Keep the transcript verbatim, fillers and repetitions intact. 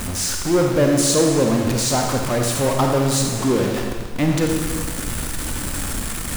who have been so willing to sacrifice for others' good and to